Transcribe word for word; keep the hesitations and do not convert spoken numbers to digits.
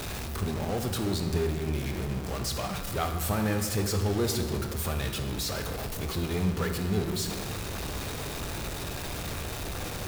putting all the tools and data you need in one spot. Yahoo Finance takes a holistic look at the financial news cycle, including breaking news,